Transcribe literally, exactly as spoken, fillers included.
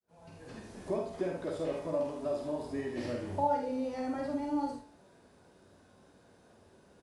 Quanto tempo que a senhora ficou nas mãos deles ali? Olha, ele era mais ou menos umas